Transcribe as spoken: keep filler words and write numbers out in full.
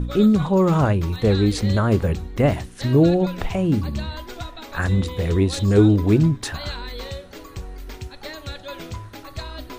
In Horai there is neither death nor pain, and there is no winter.